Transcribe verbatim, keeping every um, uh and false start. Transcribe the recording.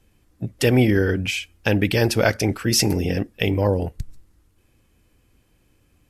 Demiurge and began to act increasingly amoral.